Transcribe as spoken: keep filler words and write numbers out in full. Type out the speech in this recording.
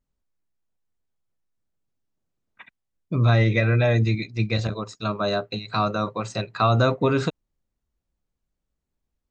ভাই এই কারণে আমি জিজ্ঞে- জিজ্ঞাসা করছিলাম ভাই আপনি কি খাওয়া দাওয়া করছেন, খাওয়া দাওয়া করে